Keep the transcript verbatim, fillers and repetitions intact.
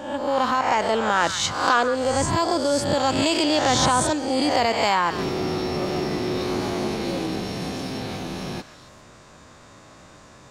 हो रहा पैदल मार्च। कानून व्यवस्था को दुरुस्त रखने के लिए प्रशासन पूरी तरह तैयार।